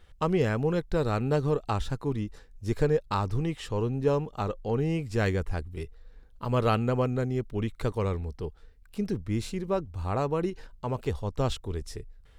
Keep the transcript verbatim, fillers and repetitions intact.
আমি এমন একটা রান্নাঘর আশা করি যেখানে আধুনিক সরঞ্জাম আর অনেক জায়গা থাকবে আমার রান্নাবান্না নিয়ে পরীক্ষা করার মতো, কিন্তু বেশিরভাগ ভাড়া বাড়ি আমাকে হতাশ করেছে।